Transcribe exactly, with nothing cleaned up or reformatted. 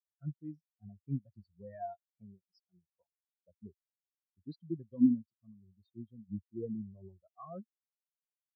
countries, and I think that is where Kenya is coming from. But look, it used to be the dominant economy in this region. We clearly no longer are.